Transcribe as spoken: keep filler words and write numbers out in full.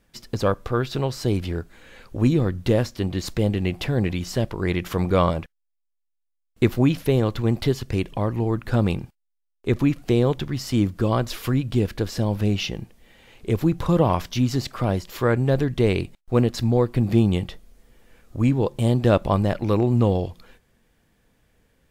as our personal Savior, we are destined to spend an eternity separated from God. If we fail to anticipate our Lord coming, if we fail to receive God's free gift of salvation, if we put off Jesus Christ for another day when it's more convenient, we will end up on that little knoll